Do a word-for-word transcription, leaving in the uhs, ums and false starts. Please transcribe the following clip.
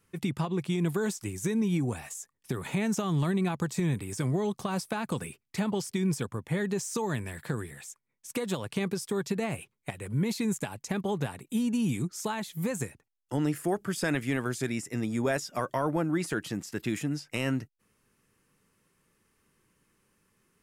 fifty public universities in the U S Through hands-on learning opportunities and world-class faculty, Temple students are prepared to soar in their careers. Schedule a campus tour today at admissions.temple.edu slash visit. Only four percent of universities in the U S are R one research institutions, and